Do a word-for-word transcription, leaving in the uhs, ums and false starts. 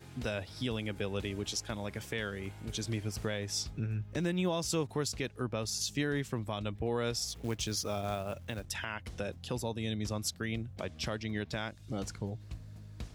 the healing ability, which is kind of like a fairy, which is Mipha's Grace. Mm-hmm. And then you also, of course, get Urbosa's Fury from Vanda Boris, which is uh, an attack that kills all the enemies on screen by charging your attack. That's cool.